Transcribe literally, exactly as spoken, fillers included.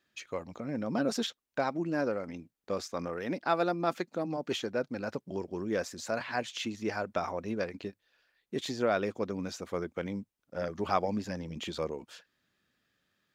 چیکار میکنه اینا. من راستش قبول ندارم این داستانا رو. یعنی اولا من فکر کنم ما به شدت ملت قرقرویی هستیم، سر هر چیزی هر بهانه‌ای برای اینکه یه چیزی رو علیه خودمون استفاده کنیم رو هوا میزنیم این چیزا رو.